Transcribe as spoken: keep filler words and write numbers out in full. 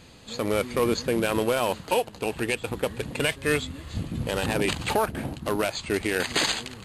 So I'm going to throw this thing down the well. Oh, don't forget to hook up the connectors, and I have a torque arrestor here.